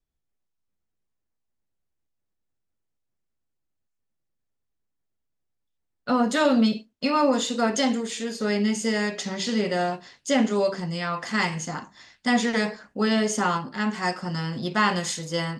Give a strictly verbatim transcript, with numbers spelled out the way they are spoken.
呃，就明，因为我是个建筑师，所以那些城市里的建筑我肯定要看一下。但是我也想安排可能一半的时间